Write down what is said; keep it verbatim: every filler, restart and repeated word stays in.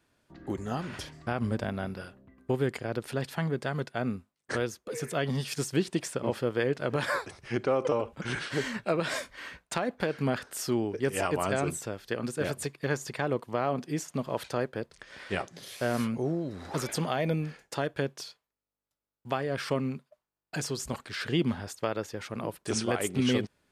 Guten Abend. Abend miteinander. Wo wir gerade, vielleicht fangen wir damit an, weil es ist jetzt eigentlich nicht das Wichtigste auf der Welt, aber da, da. aber Typepad macht zu, jetzt, ja, jetzt ernsthaft. Ja. Und das ja. F S C K-Log war und ist noch auf Typepad. Ja. Ähm, oh. Also zum einen, Typepad war ja schon, als du es noch geschrieben hast, war das ja schon auf dem letzten Mail.